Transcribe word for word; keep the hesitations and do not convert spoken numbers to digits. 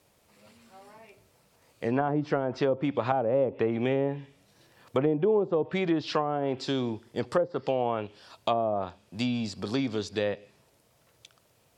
And now he's trying to tell people how to act, amen? But in doing so, Peter is trying to impress upon uh, these believers that